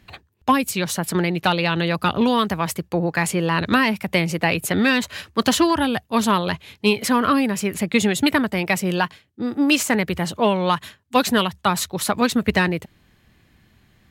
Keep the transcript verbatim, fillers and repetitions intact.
Paitsi jos sä oot semmoinen italiano, joka luontevasti puhuu käsillään. Mä ehkä teen sitä itse myös, mutta suurelle osalle niin se on aina se kysymys, mitä mä teen käsillä, missä ne pitäisi olla, voiko ne olla taskussa, voiko mä pitää niitä